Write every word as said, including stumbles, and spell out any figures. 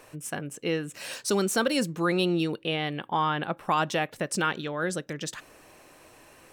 sense is, so when somebody is bringing you in on a project that's not yours, like they're just